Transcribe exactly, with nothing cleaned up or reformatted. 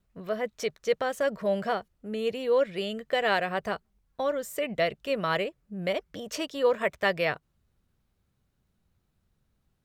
वह चिपचिपा सा घोंघा मेरी ओर रेंग कर आ रहा था और उससे डर के मारे मैं पीछे की ओर हटता गया।